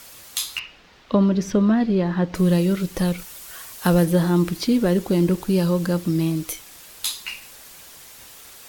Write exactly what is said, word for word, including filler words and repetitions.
Omuri Somalia haturayo rutaro abazahambuki bari kwenda kwiyaho gavumenti.